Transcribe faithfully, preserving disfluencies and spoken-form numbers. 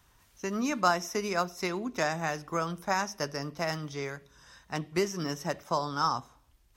The nearby city of Ceuta has grown faster than Tangier, and business had fallen off.